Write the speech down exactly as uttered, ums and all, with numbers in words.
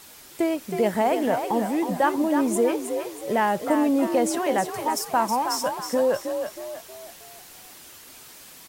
des règles en vue d'harmoniser la communication et la transparence que